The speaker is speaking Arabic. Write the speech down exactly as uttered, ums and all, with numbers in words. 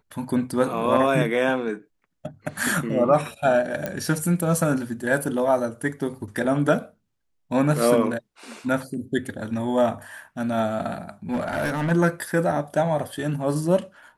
فكنت ب- بروح اه يا جامد. بروح آه، شفت انت مثلا الفيديوهات اللي هو على التيك توك والكلام ده، هو نفس ال... اه نفس الفكرة ان هو انا عامل لك خدعة بتاع معرفش ايه، نهزر